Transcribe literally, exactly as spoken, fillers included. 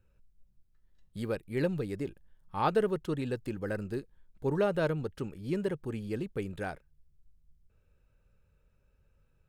இவர் இளம் வயதில் ஆதரவற்றோர் இல்லத்தில் வளர்ந்து, பொருளாதாரம் மற்றும் இயந்திரப் பொறியியலைப் பயின்றார்.